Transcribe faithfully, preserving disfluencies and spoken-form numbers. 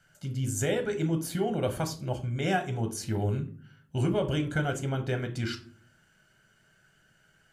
die dieselbe Emotion oder fast noch mehr Emotionen rüberbringen können als jemand, der mit dir